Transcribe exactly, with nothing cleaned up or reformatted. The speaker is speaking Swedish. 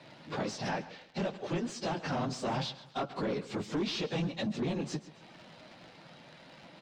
price tag. Hit up quince dot com slash upgrade for free shipping and three hundred sixty